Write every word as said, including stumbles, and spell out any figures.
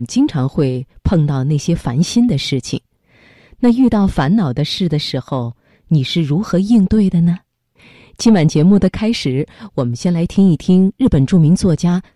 经常会碰到那些烦心的事情。那遇到烦恼的事的时候，你是如何应对的呢？今晚节目的开始，我们先来听一听日本著名作家